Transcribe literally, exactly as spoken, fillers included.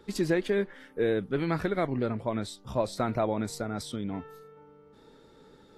این چیزایی که ببین من خیلی قبول دارم خواستن توانستن است و اینا،